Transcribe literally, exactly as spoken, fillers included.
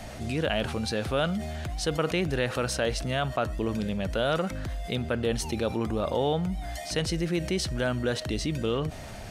gear iPhone tujuh seperti driver size-nya empat puluh milimeter, impedance tiga puluh dua ohm, sensitivity sembilan belas desibel,